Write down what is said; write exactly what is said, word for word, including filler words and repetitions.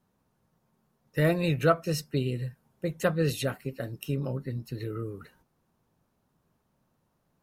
Then he dropped the spade, picked up his jacket and came out into the road.